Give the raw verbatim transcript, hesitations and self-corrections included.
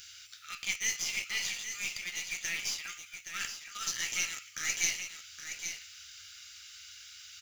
Okay, that's that's going to be the guitarist, you know. But also I can I can I can